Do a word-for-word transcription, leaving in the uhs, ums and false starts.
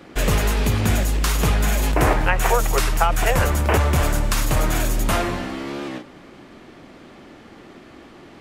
Nice work with the top ten.